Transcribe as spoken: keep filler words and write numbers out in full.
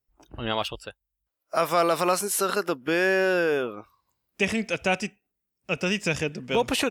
אני ממש רוצה. אבל, אבל אז נצטרך לדבר. טכנית, אתה, אתה תצטרך לדבר. בוא פשוט,